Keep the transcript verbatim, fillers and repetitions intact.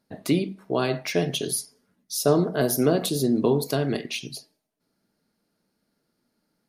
Deep, wide trenches, some as much as in both dimensions.